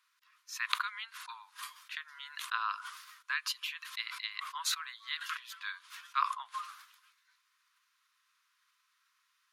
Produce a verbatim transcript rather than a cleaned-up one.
Cette commune au culmine à d'altitude et est ensoleillée plus de par an.